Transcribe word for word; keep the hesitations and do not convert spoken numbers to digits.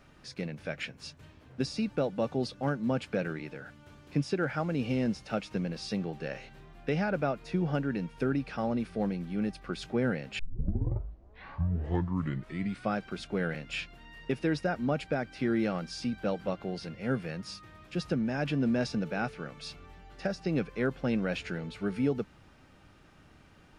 skin infections. The seatbelt buckles aren't much better either. Consider how many hands touch them in a single day. They had about two hundred thirty colony-forming units per square inch. two hundred eighty-five per square inch. If there's that much bacteria on seatbelt buckles and air vents, just imagine the mess in the bathrooms. Testing of airplane restrooms revealed the